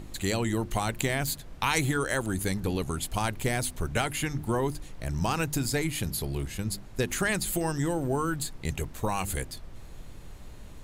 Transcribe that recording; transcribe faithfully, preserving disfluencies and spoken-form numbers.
Scale your podcast? I Hear Everything delivers podcast production, growth, and monetization solutions that transform your words into profit.